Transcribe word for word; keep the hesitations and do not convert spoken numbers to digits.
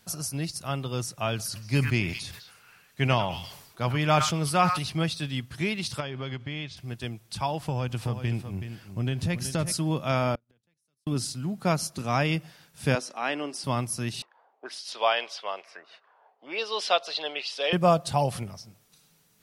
Das ist nichts anderes als Gebet. Genau. Gabriela hat schon gesagt, ich möchte die Predigtreihe über Gebet mit dem Taufe heute verbinden. Und den Text dazu äh, ist Lukas drei, Vers einundzwanzig bis zweiundzwanzig. Jesus hat sich nämlich selber taufen lassen.